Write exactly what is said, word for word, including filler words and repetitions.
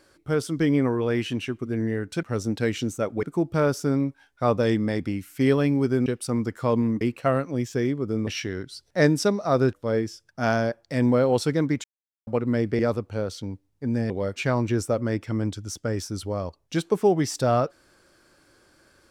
person being in a relationship within your tip presentations, that typical person, how they may be feeling within some of the common we currently see within the shoes, and some other ways. Uh, and we're also going to be talking about what it may be other person in their work, challenges that may come into the space as well. Just before we start,